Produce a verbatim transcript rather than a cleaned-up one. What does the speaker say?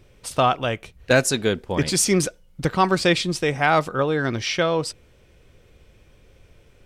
thought like that's a good point. It just seems the conversations they have earlier in the show.